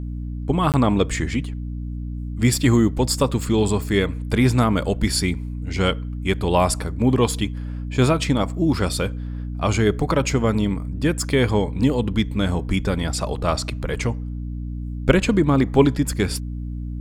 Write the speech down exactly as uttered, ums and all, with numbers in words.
Pomáha nám lepšie žiť? Vystihujú podstatu filozofie tri známe opisy, že je to láska k múdrosti, že začína v úžase a že je pokračovaním detského, neodbytného pýtania sa otázky prečo? Prečo by mali politické